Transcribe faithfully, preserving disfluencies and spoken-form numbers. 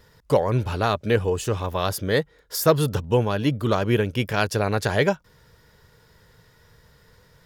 کون بھلا اپنے ہوش و حواس میں سبز دھبوں والی گلابی رنگ کی کار چلانا چاہے گا؟